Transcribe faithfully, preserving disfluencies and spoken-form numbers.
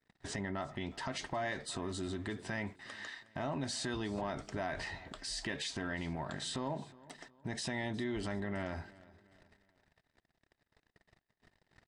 thing are not being touched by it, so this is a good thing. I don't necessarily want that sketch there anymore. So next thing I'm going to do is I'm going to